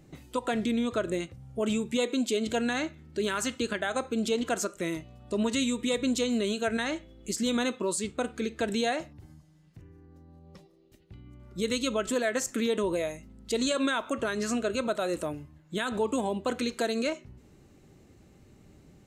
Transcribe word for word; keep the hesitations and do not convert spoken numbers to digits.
तो कंटिन्यू कर दें, और यूपीआई पिन चेंज करना है तो यहाँ से टिक हटाकर पिन चेंज कर सकते हैं। तो मुझे यूपीआई पिन चेंज नहीं करना है, इसलिए मैंने प्रोसीड पर क्लिक कर दिया है। ये देखिए वर्चुअल एड्रेस क्रिएट हो गया है। चलिए अब मैं आपको ट्रांजेक्शन करके बता देता हूँ। यहाँ गो टू होम पर क्लिक करेंगे।